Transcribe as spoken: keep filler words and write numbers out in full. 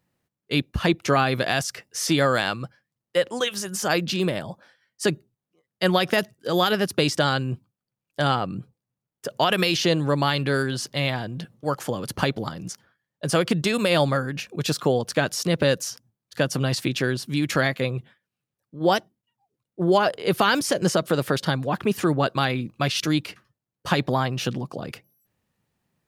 a Pipedrive-esque C R M that lives inside Gmail. So, and like that, a lot of that's based on um, automation, reminders, and workflow. It's pipelines. And so it could do mail merge, which is cool. It's got snippets. It's got some nice features, view tracking. What, what if I'm setting this up for the first time, walk me through what my, my Streak pipeline should look like.